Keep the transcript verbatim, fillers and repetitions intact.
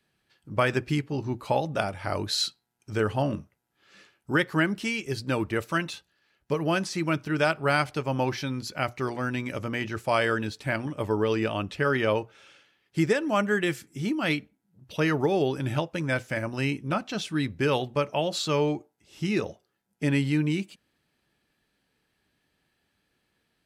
by the people who called that house their home. Rick Rimke is no different, but once he went through that raft of emotions after learning of a major fire in his town of Orillia, Ontario, he then wondered if he might play a role in helping that family not just rebuild, but also heal in a unique